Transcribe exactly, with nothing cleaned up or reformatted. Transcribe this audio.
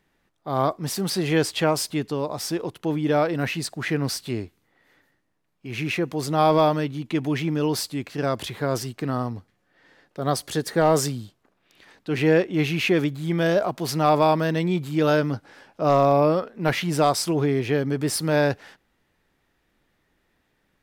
A myslím si, že z části to asi odpovídá i naší zkušenosti. Ježíše poznáváme díky boží milosti, která přichází k nám. Ta nás předchází. To, že Ježíše vidíme a poznáváme, není dílem uh, naší zásluhy, že my bychom